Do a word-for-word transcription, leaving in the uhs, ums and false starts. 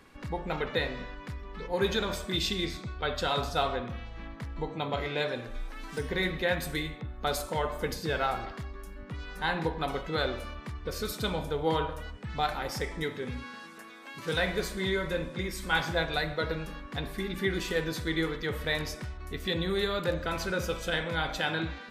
Book number ten, The Origin of Species by Charles Darwin. Book number eleven, The Great Gatsby by Scott Fitzgerald. And book number twelve, The System of the World by Isaac Newton. If you like this video, then please smash that like button and feel free to share this video with your friends. If you're new here, then consider subscribing our channel